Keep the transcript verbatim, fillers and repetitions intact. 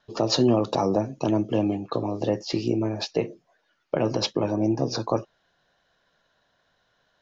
Facultar al senyor alcalde, tan àmpliament com el dret sigui menester, per al desplegament dels acords